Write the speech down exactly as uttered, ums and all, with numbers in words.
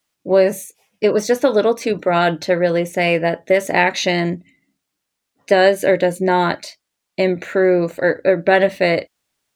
was, it was just a little too broad to really say that this action does or does not improve or, or benefit